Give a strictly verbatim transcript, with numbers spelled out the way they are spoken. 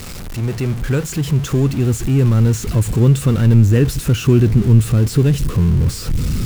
die mit dem plötzlichen Tod ihres Ehemannes aufgrund von einem selbstverschuldeten Unfall zurechtkommen muss.